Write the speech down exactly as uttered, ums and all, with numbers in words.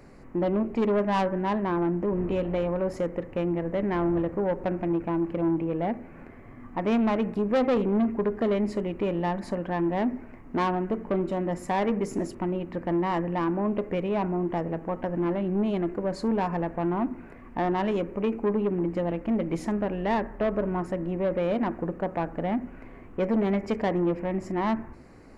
இந்த நூற்றி இருபதாவது நாள் நான் வந்து உண்டியலில் எவ்வளோ சேர்த்துருக்கேங்கிறத நான் உங்களுக்கு ஓப்பன் பண்ணி காமிக்கிறேன் உண்டியலை. அதே மாதிரி கிவ்அவே இன்னும் கொடுக்கலன்னு சொல்லிட்டு எல்லோரும் சொல்கிறாங்க. நான் வந்து கொஞ்சம் அந்த சாரீ பிஸ்னஸ் பண்ணிக்கிட்டு இருக்கேன்னா அதில் அமௌண்ட்டு பெரிய அமௌண்ட் அதில் போட்டதுனால இன்னும் எனக்கு வசூல் ஆகலை பணம். அதனால் எப்படி கூடிய முடிஞ்ச வரைக்கும் இந்த டிசம்பரில் அக்டோபர் மாதம் கிவ்அவே நான் கொடுக்க பார்க்குறேன். எதுவும் நினச்சிக்காதீங்க ஃப்ரெண்ட்ஸ்னால்